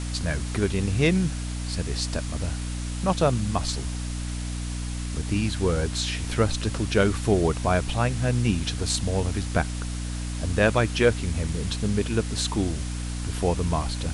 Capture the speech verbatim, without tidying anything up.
"It's no good in him," said his stepmother. "Not a muscle." With these words she thrust little Joe forward by applying her knee to the small of his back, and thereby jerking him into the middle of the school before the master.